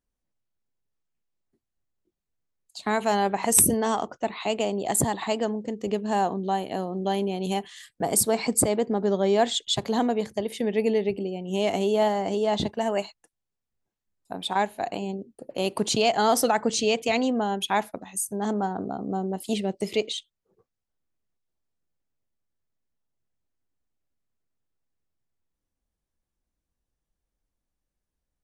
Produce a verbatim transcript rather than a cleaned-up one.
مش عارفة، أنا بحس إنها أكتر حاجة، يعني أسهل حاجة ممكن تجيبها أونلاين. أو أونلاين يعني هي مقاس واحد ثابت ما بيتغيرش، شكلها ما بيختلفش من رجل لرجل، يعني هي هي هي شكلها واحد. فمش عارفة يعني. إيه كوتشيات، أنا أقصد على كوتشيات يعني، ما مش عارفة، بحس إنها ما ما ما, ما فيش، ما بتفرقش.